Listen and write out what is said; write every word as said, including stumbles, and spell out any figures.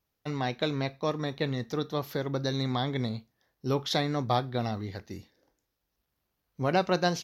Michael મેકકોર્મેકે નેતૃત્વ ફેરબદલની માંગને લોકશાહીનો ભાગ ગણાવી હતી. વડાપ્રધાન